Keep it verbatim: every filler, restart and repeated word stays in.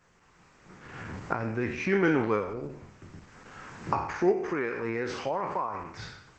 And the human will appropriately is horrified